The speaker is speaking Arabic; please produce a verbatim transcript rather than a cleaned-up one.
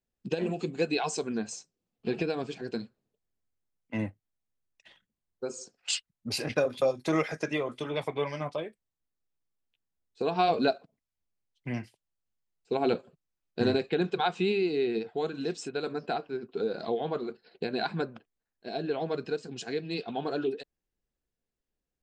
ده اللي ممكن بجد يعصب الناس، غير كده ما فيش حاجه تانية. مم. بس بس انت قلت له الحته دي، قلت له ياخد باله منها طيب؟ بصراحه لا. مم. بصراحه لا. يعني انا مم. اتكلمت معاه في حوار اللبس ده لما انت قعدت، او عمر، يعني احمد قال لي لعمر انت لبسك مش عاجبني، اما عمر قال له